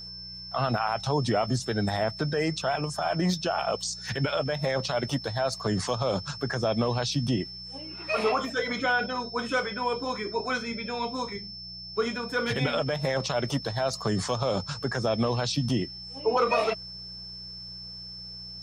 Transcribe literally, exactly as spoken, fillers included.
Anna, I told you I'll be spending half the day trying to find these jobs, and the other half trying to keep the house clean for her because I know how she get. So what you say you be trying to do? What you try to be doing, Pookie? What, what does he be doing, Pookie? What you do? Tell me again. And the other half trying to keep the house clean for her because I know how she get. But what about the